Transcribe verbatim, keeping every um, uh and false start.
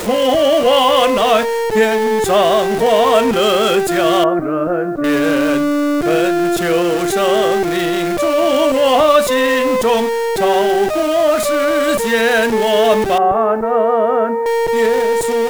苦完来，天上欢乐将人间，恳求圣灵住我心中，超过世间万般恩。耶稣